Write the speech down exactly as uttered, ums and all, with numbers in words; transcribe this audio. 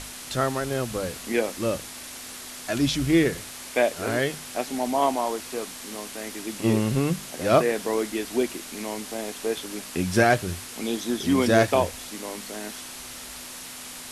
term right now, but yeah, look, at least you here. Fact, all right? That's what my mom always tells me, you know what I'm saying? Because it gets, mm-hmm. like yep. I said, bro, it gets wicked, you know what I'm saying? Especially exactly when it's just you exactly. and your thoughts, you know what I'm saying?